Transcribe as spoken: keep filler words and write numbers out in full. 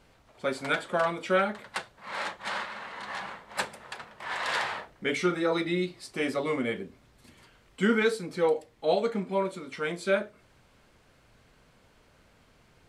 Place the next car on the track. Make sure the L E D stays illuminated. Do this until all the components of the train set